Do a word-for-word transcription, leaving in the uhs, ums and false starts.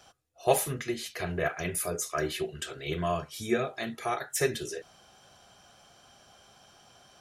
Hoffentlich kann der einfallsreiche Unternehmer hier ein paar Akzente setzen.